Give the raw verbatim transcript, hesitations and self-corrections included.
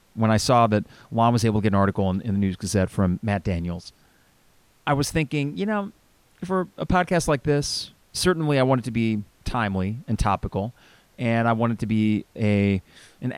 when I saw that Lon was able to get an article in, in the News Gazette from Matt Daniels, I was thinking, you know, for a podcast like this, certainly I want it to be timely and topical, and I want it to be a an